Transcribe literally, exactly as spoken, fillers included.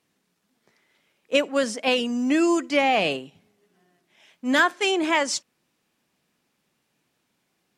It was a new day. Nothing has